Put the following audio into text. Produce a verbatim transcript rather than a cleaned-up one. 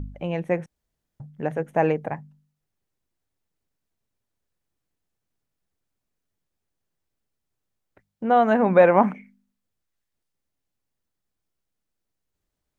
en el sexto, la sexta letra. No, no es un verbo.